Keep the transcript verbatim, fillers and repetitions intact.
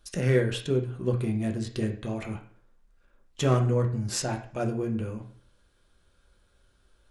The Hare stood looking at his dead daughter. John Norton sat by the window.